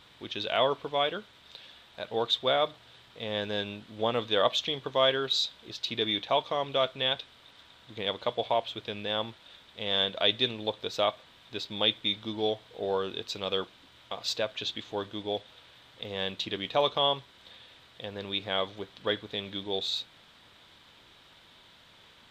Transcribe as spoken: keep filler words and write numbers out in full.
which is our provider at OryxWeb, and then one of their upstream providers is T W Telcom dot net. You can have a couple hops within them, and I didn't look this up. This might be Google, or it's another uh, step just before Google and T W Telecom. And then we have with right within Google's